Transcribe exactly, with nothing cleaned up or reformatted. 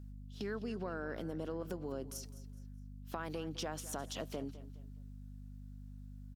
Here we were in the middle of the woods, finding just such a thin